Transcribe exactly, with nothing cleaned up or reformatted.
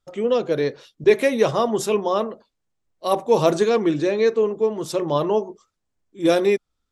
क्यों ना करे। देखे यहाँ मुसलमान आपको हर जगह मिल जाएंगे, तो उनको मुसलमानों यानी